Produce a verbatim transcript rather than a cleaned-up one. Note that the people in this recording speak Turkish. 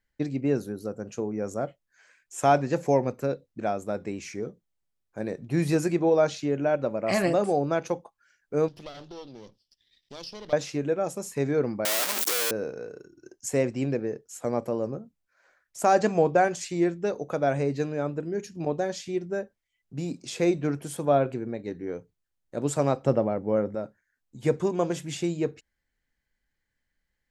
bir gibi yazıyor zaten çoğu yazar. Sadece formatı biraz daha değişiyor. Hani düz yazı gibi olan şiirler de var aslında Evet. ama onlar çok ön planda olmuyor. Ya şöyle ben şiirleri aslında seviyorum bayağı. Ee, sevdiğim de bir sanat alanı. Sadece modern şiirde o kadar heyecan uyandırmıyor. Çünkü modern şiirde bir şey dürtüsü var gibime geliyor. Ya bu sanatta da var bu arada. Yapılmamış bir şeyi yap